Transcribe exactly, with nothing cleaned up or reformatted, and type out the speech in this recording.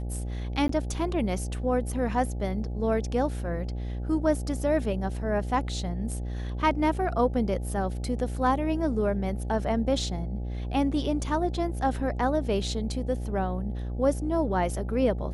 gifts, and of tenderness towards her husband, Lord Guildford, who was deserving of her affections, had never opened itself to the flattering allurements of ambition, and the intelligence of her elevation to the throne was nowise agreeable